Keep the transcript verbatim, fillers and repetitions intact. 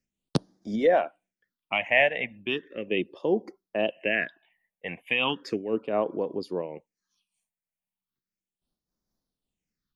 Yeah, I had a bit of a poke at that and failed to work out what was wrong.